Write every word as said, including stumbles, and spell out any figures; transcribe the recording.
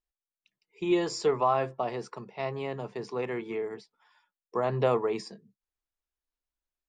He is survived by his companion of his later years, Brenda Rayson.